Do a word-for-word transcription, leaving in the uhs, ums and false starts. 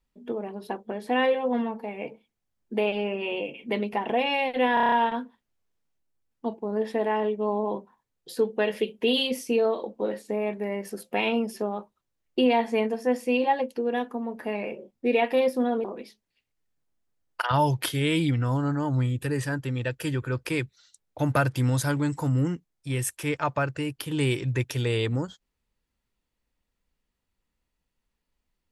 estructuras, o sea, puede ser algo como que de, de mi carrera, o puede ser algo súper ficticio, o puede ser de suspenso, y así, entonces sí, la lectura como que diría que es uno de mis hobbies. Ah, ok, no, no, no, muy interesante. Mira que yo creo que compartimos algo en común y es que aparte de que, le, de que leemos,